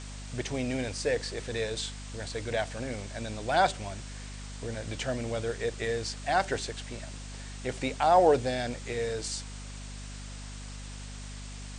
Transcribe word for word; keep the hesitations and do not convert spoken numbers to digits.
between noon and six. If it is, we're going to say good afternoon. And then the last one, we're going to determine whether it is after six p m If the hour then is